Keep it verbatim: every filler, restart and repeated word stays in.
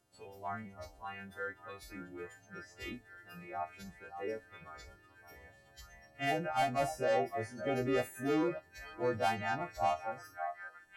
So aligning our plan very closely with the state and the options that they have provided. And I must say, this is going to be a fluid or dynamic process.